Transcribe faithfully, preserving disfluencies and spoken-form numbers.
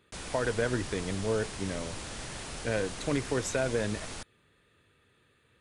part of everything and work, you know, uh, twenty-four seven.